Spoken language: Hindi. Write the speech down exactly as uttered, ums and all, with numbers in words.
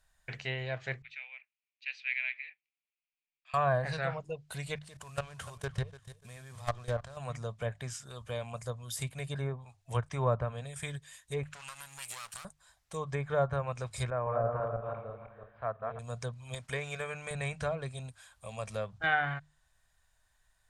क्रिकेट के या फिर कुछ और चेस वगैरह के हाँ, ऐसे तो ऐसा। मतलब क्रिकेट के टूर्नामेंट होते थे। मैं भी भाग लिया था, मतलब प्रैक्टिस प्रै, मतलब सीखने के लिए भर्ती हुआ था मैंने। फिर एक टूर्नामेंट में गया था, तो देख रहा था, मतलब खेला हो रहा था, मतलब साथ में, मतलब मैं प्लेइंग इलेवन में नहीं था, लेकिन अ, मतलब हाँ